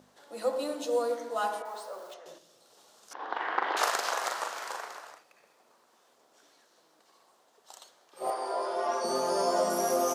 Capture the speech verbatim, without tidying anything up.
We hope you enjoy Black Forest Overture.